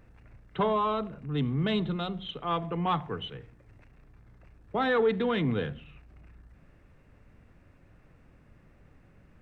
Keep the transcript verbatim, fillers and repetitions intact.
toward the maintenance of democracy. Why are we doing this?